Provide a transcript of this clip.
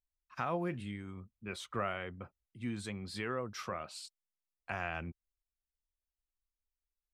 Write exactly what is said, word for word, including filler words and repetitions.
How would you describe using zero trust and